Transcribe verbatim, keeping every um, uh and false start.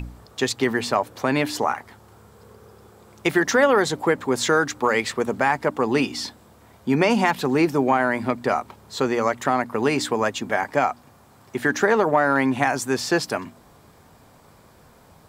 Just give yourself plenty of slack. If your trailer is equipped with surge brakes with a backup release, you may have to leave the wiring hooked up, so the electronic release will let you back up. If your trailer wiring has this system,